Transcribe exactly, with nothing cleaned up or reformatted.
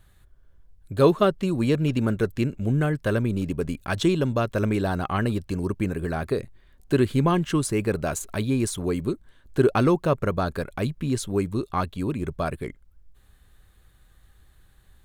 கவுஹாத்தி உயர் நீதிமன்றத்தின் முன்னாள் தலைமை நீதிபதி அஜய் லம்பா தலைமையிலான ஆணையத்தின் உறுப்பினர்களாக திரு ஹிமான்ஷு சேகர் தாஸ், ஐஏஎஸ் ஓய்வு, திரு அலோகா பிரபாகர், ஐபிஎஸ் ஓய்வு ஆகியோர் இருப்பார்கள்.